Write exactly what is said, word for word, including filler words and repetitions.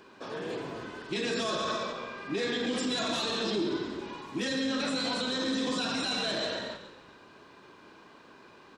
Il y a des autres. Némi continue à parler toujours. Némi, nous restons comme ça, Némi dit comme ça, qui t'a fait?